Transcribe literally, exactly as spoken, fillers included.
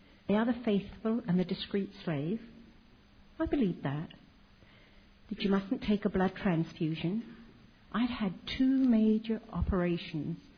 They are the faithful and the discreet slave. I believed that. That you mustn't take a blood transfusion. I'd had two major operations